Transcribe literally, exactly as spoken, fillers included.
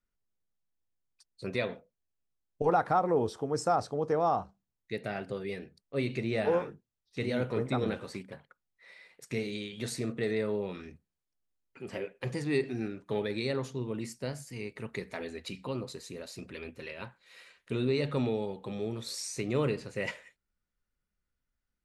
Santiago, Hola Carlos, ¿cómo estás? ¿Cómo te va? ¿qué tal? ¿Todo bien? Oye, Oh, quería, quería sí, hablar contigo una cuéntame. cosita. Es que yo siempre veo, mm, o sea, antes ve- mm, como veía a los futbolistas, eh, creo que tal vez de chico, no sé si era simplemente la edad, que los veía como, como unos señores, o sea,